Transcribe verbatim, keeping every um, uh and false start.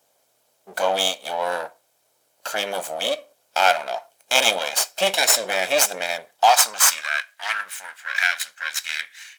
Go eat your cream of wheat? I don't know. Anyways, P K Subban, he's the man. Awesome to see that. Honored for, for Habs and Preds game.